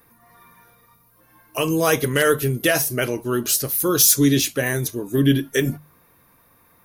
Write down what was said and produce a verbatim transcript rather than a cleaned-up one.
Unlike American death metal groups, the first Swedish bands were rooted in